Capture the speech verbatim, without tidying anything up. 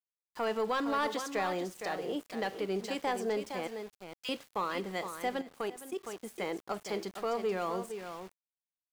However, one However, large one Australian large study, study conducted in two thousand ten did find that seven point six percent of ten to twelve-year-olds